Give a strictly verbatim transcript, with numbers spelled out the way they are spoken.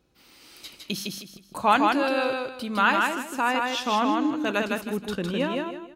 Ich, ich konnte die meiste Zeit schon relativ gut trainieren.